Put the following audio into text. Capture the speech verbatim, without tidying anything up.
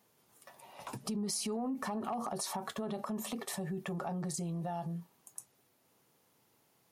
Die Mission kann auch als Faktor der Konfliktverhütung angesehen werden.